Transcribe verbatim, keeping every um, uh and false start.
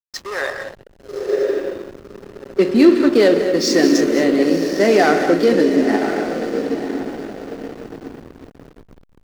Spirit. If you forgive the sins of any, they are forgiven now.